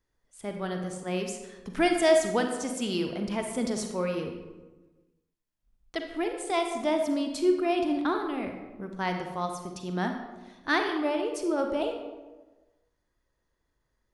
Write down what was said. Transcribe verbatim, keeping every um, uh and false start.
said one of the slaves. "The princess wants to see you and has sent us for you." "The princess does me too great an honor," replied the false Fatima. "I am ready to obey."